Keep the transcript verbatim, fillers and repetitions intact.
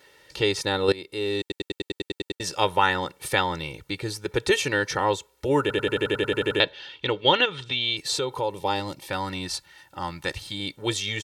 case, Natalie, is, is a violent felony because the petitioner, Charles Borden, you know, one of the so-called violent felonies um, that he was used